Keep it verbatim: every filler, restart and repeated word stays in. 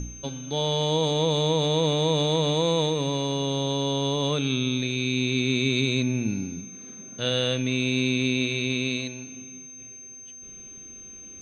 الضالين آمين.